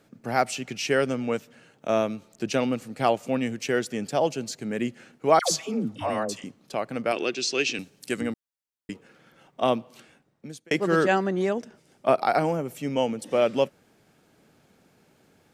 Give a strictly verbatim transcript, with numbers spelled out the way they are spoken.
Perhaps she could share them with um, the gentleman from California who chairs the Intelligence Committee, who I've seen on R T talking about legislation, giving them. Um, Miz Baker, will the gentleman yield? Uh, I only have a few moments, but I'd love.